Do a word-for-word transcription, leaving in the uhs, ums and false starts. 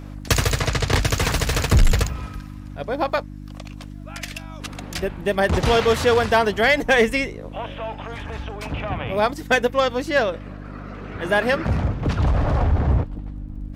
Up, up, up, up. Did, did my deployable shield went down the drain? Is he? Hostile cruise missile incoming. What happened to my deployable shield? Is that him?